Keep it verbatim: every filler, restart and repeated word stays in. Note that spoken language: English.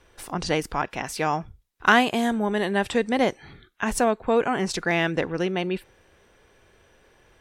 on today's podcast, y'all. I am woman enough to admit it. I saw a quote on Instagram that really made me